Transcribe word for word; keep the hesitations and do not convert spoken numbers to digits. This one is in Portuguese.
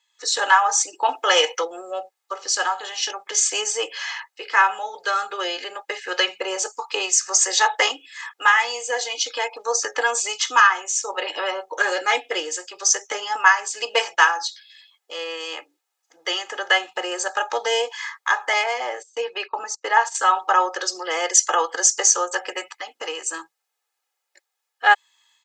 profissional assim completo, um profissional que a gente não precise ficar moldando ele no perfil da empresa, porque isso você já tem, mas a gente quer que você transite mais sobre, é, na empresa, que você tenha mais liberdade é, dentro da empresa para poder até servir como inspiração para outras mulheres, para outras pessoas aqui dentro da empresa.